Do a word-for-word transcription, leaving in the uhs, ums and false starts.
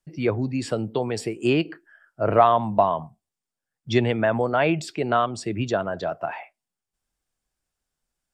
यहूदी संतों में से एक रामबाम, जिन्हें मैमोनाइट्स के नाम से भी जाना जाता है।